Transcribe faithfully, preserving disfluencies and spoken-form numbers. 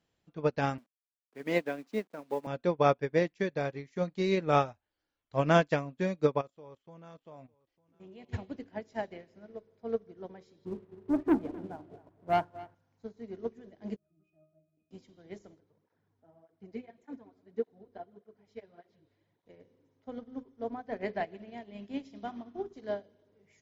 tubatang peme rangchi tangbo ma tuba pepe chöda rikshon ki la thona changtun goba so sona song 이게 당부도 가르쳐야 돼서 톨롭이 로마시 롭이 안 나고 봐 소수기 롭준데 안게 이슈도 했던 거 근데 참정도 되고 다도 또 같이 해 가지고 톨롭 로마다 레다 이내야 랭게 신방 먹고 지라